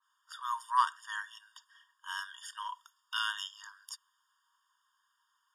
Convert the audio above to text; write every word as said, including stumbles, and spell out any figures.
as well right at the very end, um, if not early. Um,